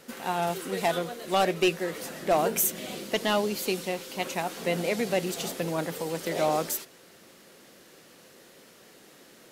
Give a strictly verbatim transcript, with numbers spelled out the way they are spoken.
Uh, we had a lot of bigger dogs, but now we seem to catch up, and everybody's just been wonderful with their dogs.